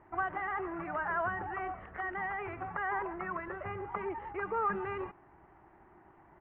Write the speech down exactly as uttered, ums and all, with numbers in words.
وغني واوري خلايق فني والانسي يقول لي